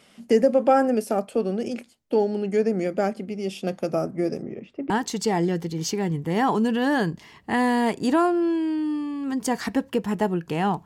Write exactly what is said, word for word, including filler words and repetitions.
Dede babaanne mesela torunu ilk doğumunu göremiyor. Belki bir yaşına kadar göremiyor. İşte bir... 주제 알려드릴 시간인데요. 오늘은 아, 이런 문자 가볍게 받아볼게요.